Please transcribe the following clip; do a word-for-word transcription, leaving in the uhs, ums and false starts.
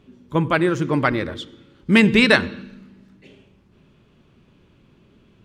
compañeros y compañeras. Mentira.